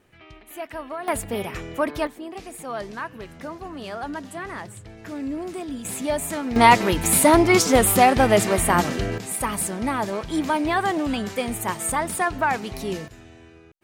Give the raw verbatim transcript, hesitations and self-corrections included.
Se acabó la espera, porque al fin regresó el McRib Combo Meal a McDonald's, con un delicioso McRib sándwich de cerdo deshuesado, sazonado y bañado en una intensa salsa barbecue.